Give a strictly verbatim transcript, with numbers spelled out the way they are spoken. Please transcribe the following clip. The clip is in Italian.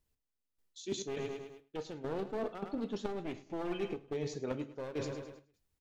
Sì, sì, mi piace molto. Ah, quindi tu sei uno dei folli che pensa che la vittoria sia